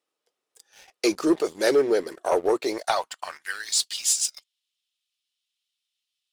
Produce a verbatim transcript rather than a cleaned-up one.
A group of men and women are working out on various pieces of